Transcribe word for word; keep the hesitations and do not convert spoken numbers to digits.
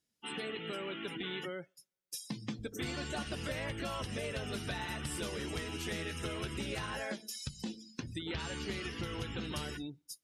Painted fur with the beaver. The beaver thought the bear coat made him look bad, so he went and traded fur with the otter. The otter traded fur with the marten.